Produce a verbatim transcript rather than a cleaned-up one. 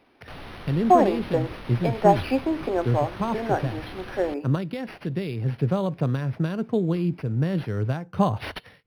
And For instance, industries in Singapore do not use mercury. And my guest today has developed a mathematical way to measure that cost